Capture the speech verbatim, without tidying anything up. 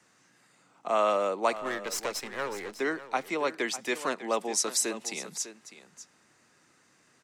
Uh, like we were discussing uh, like we were earlier, discussing there. Earlier, I feel like there's I different like there's levels different of sentience. Levels of sentience.